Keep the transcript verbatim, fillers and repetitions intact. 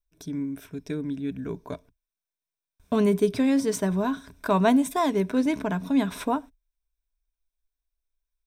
qui me flottait au milieu de l'eau, quoi. On était curieuse de savoir, quand Vanessa avait posé pour la première fois,